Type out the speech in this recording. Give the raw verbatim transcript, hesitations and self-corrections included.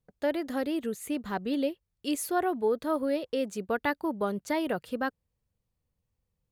ହାତରେ ଧରି ଋଷି ଭାବିଲେ, ଈଶ୍ଵର ବୋଧହୁଏ ଏ ଜୀବଟାକୁ ବଞ୍ଚାଇ ରଖିବାକୁ